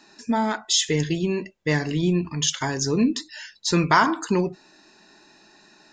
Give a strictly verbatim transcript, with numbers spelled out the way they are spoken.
Wismar, Schwerin, Berlin und Stralsund zum Bahnknoten